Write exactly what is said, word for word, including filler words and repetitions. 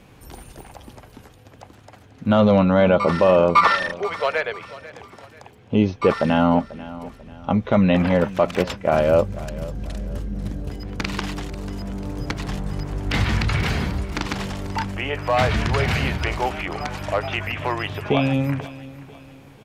Another one right up above. Moving on enemy. He's dipping out. I'm coming in here to fuck this guy up. Be advised, U A V is bingo fuel. R T B for resupply. Ping.